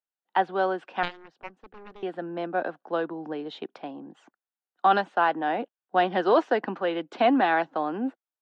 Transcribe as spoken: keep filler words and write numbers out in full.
as well as carrying responsibility as a member of global leadership teams. On a side note, Wayne has also completed ten marathons